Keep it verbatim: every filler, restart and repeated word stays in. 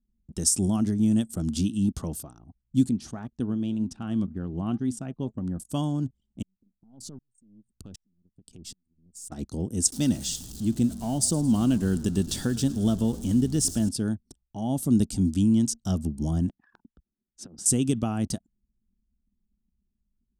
This laundry unit from G E Profile. You can track the remaining time of your laundry cycle from your phone, and you can also receive push notifications when the cycle is finished. You can also monitor the detergent level in the dispenser, all from the convenience of one app. So say goodbye to